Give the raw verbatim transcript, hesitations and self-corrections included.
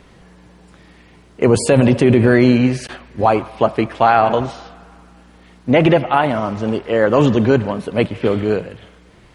It was seventy-two degrees, white fluffy clouds, negative ions in the air. Those are the good ones that make you feel good.